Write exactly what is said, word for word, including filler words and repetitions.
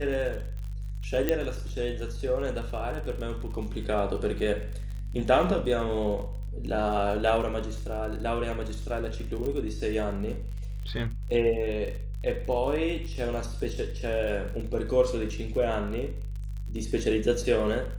Scegliere la specializzazione da fare per me è un po' complicato, perché intanto abbiamo la laurea magistrale, laurea magistrale a ciclo unico di sei anni, sì. e, e poi c'è, una specie, c'è un percorso di cinque anni di specializzazione